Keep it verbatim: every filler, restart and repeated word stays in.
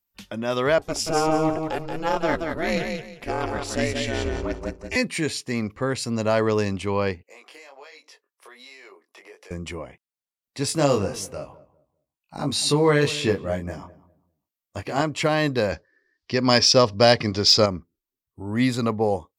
Another episode, another great conversation with an interesting person that I really enjoy and can't wait for you to get to enjoy. Just know this, though. I'm sore as shit right now. Like, I'm trying to get myself back into some reasonable